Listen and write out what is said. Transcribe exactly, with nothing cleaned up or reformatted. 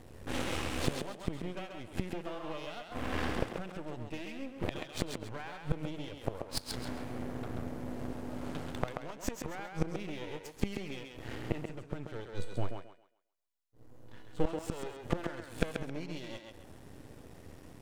So once we do that, we feed it all the way up. The printer will ding and actually grab the media for us. All right, once it grabs the media, it's feeding it into the printer at this point. So once the printer has fed the media in,